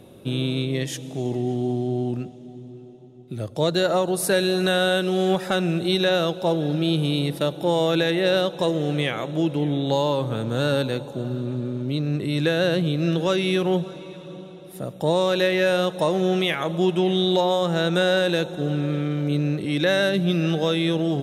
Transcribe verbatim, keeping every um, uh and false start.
يشكرون لقد أرسلنا نوحا إلى قومه فقال يا قوم اعبدوا الله ما لكم من إله غيره فقال يا قوم اعبدوا الله ما لكم من إله غيره